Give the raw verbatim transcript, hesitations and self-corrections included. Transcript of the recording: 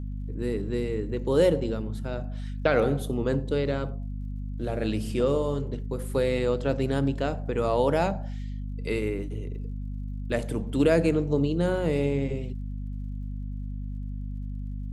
de, de, de poder, digamos. O sea, claro, en su momento era la religión, después fue otras dinámicas, pero ahora eh, la estructura que nos domina es